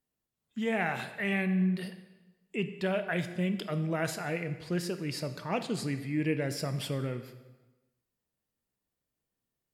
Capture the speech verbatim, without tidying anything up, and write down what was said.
Yeah, and it does, I think, unless I implicitly, subconsciously viewed it as some sort of